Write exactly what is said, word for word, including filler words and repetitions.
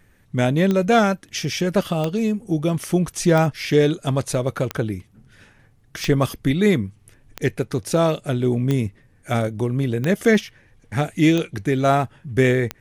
מעניין לדעת ששטח הערים הוא גם פונקציה של המצב הכלכלי. כשמכפילים את התוצר הלאומי הגולמי לנפש, העיר גדלה